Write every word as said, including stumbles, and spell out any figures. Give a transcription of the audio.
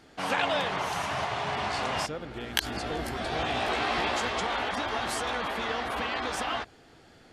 Fellas! In seven games, he's over twenty. Pitcher drives it left center field. Fan is up.